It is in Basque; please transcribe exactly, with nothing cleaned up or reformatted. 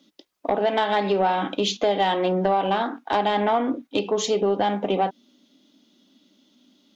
Ordenagailua ixtera nindoala, hara non ikusi dudan pribatutasuna.